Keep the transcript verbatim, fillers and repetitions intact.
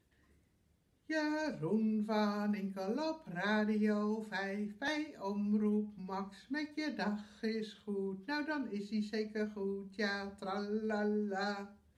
Jeroen van Inkel op Radio vijf bij Omroep Max met je dag is goed. Nou dan is die zeker goed, ja, tralala.